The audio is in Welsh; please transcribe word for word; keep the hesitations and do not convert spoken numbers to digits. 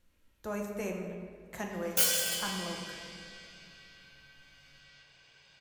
Doedd dim cynnwys amlwg.